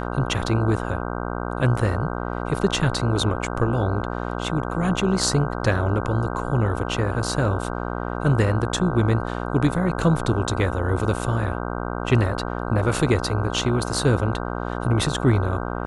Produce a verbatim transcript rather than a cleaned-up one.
and chatting with her, and then, if the chatting was much prolonged, she would gradually sink down upon the corner of a chair herself, and then the two women would be very comfortable together over the fire, Jeanette never forgetting that she was the servant, and Missus Greenough